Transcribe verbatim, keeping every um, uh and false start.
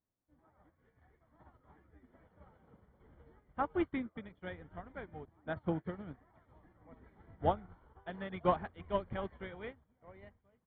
Have we seen Phoenix Wright in turnabout mode this whole tournament? Once, and then he got he got killed straight away. Oh yeah.